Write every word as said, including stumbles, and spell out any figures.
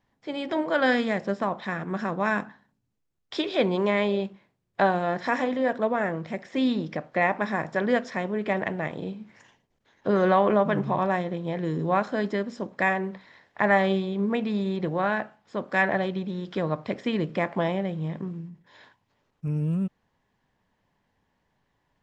ทีนี้ตุ้มก็เลยอยากจะสอบถามอะค่ะว่าคิดเห็นยังไงเอ่อถ้าให้เลือกระหว่างแท็กซี่กับ Grab อะค่ะจะเลือกใช้บริการอันไหนเออแล้วแล้วอืมเป็นเพราะอะไรอะไรเงี้ยหรือว่าเคยเจอประสบการณ์อะไรไม่ดีหรือว่าประสบการณ์อะไรดีๆเกี่ยวกับแท็กซี่หรือ Grab ไหมอะไรเงี้ยอืมอืม